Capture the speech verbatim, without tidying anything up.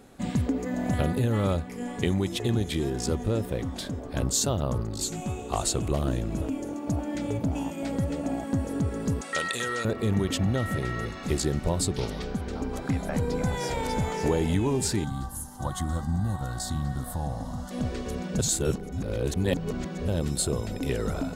An era in which images are perfect and sounds are sublime. An era in which nothing is impossible. Where you will see what you have never seen before. A certain Samsung era.